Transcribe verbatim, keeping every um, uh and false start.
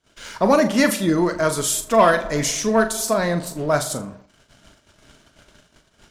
I want to give you, as a start, a short science lesson.